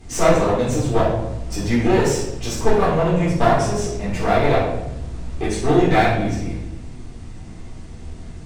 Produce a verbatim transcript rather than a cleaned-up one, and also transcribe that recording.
Site elements as well. To do this, just click on one of these boxes and drag it out. It's really that easy.